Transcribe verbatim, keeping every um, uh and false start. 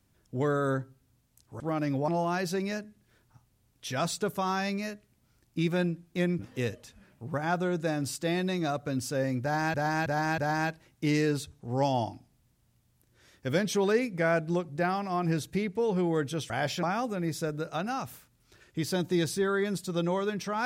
were running, analyzing it, justifying it, even in it, rather than standing up and saying that, that, that, that is wrong. Eventually, God looked down on his people who were just rational, and he said, enough. He sent the Assyrians to the northern tribes.